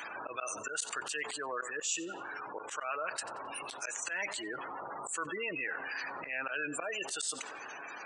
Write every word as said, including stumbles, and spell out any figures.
about this particular issue or product, I thank you for being here. And I'd invite you to support